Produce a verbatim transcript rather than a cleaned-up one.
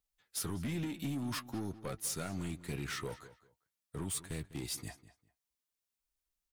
Срубили ивушку под самый корешок. Русская песня.